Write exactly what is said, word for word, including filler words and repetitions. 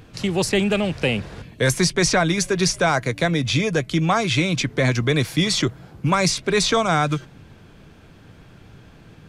que você ainda não tem. Esta especialista destaca que à medida que mais gente perde o benefício, mais pressionado